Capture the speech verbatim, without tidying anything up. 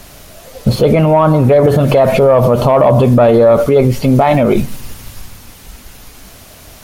The second one is gravitational capture of a thought object by a pre-existing binary.